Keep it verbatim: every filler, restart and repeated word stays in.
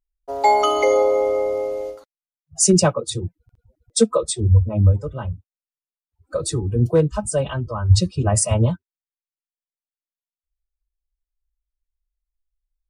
Xin chào cậu chủ. Chúc cậu chủ một ngày mới tốt lành. Cậu chủ đừng quên thắt dây an toàn trước khi lái xe nhé.